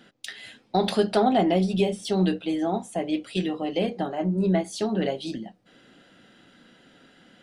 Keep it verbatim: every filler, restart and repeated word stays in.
Entre-temps, la navigation de plaisance avait pris le relais dans l'animation de la ville.